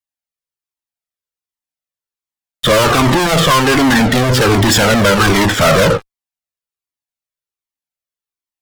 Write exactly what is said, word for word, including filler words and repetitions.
So our company was founded in nineteen seventy-seven by my late father.